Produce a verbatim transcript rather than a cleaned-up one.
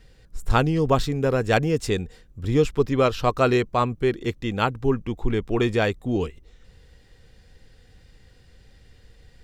স্থানীয় বাসিন্দারা জানিয়েছেন, বৃহস্পতিবার সকালে পাম্পের একটি নাটবল্টু খুলে পড়ে যায় কুয়োয়